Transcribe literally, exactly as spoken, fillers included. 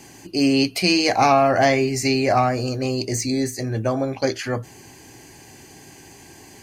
T R A Z I N E is used in the nomenclature of